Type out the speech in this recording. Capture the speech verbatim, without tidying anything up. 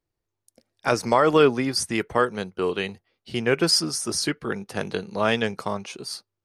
As Marlowe leaves the apartment building, he notices the superintendent lying unconscious.